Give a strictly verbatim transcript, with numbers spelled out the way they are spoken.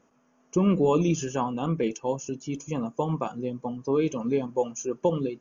中国历史上南北朝时期出现的方板链泵，作为一种链泵是泵类